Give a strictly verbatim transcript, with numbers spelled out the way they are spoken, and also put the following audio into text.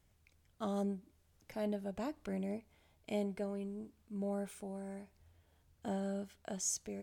on kind of a back burner and going more for of a spirit